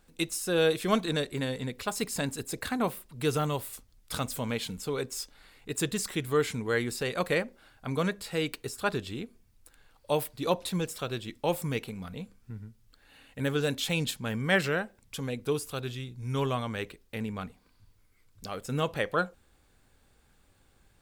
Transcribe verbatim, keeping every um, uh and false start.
It's, uh, if you want, in a in a in a classic sense, it's a kind of Gazanov transformation. So it's it's a discrete version where you say, okay, I'm going to take a strategy of the optimal strategy of making money, mm-hmm. and I will then change my measure to make those strategy no longer make any money. Now it's in no paper.